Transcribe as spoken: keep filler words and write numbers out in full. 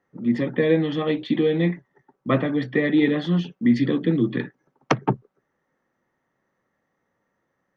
Gizartearen osagai txiroenek batak besteari erasoz bizirauten dute.